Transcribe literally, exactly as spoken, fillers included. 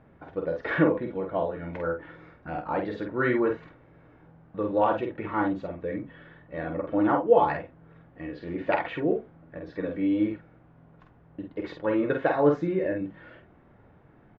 but that's kind of what people are calling them, where uh, I disagree with the logic behind something, and I'm going to point out why, and it's going to be factual, and it's going to be explaining the fallacy and